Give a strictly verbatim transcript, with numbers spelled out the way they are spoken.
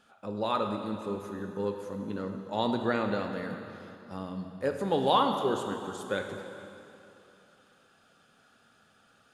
a lot of the info for your book from, you know, on the ground down there. Um, from a law enforcement perspective,